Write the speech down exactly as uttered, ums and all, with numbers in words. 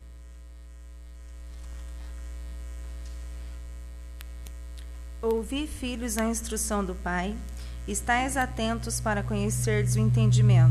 Ouvi, filhos, a instrução do Pai, estais atentos para conhecerdes o entendimento.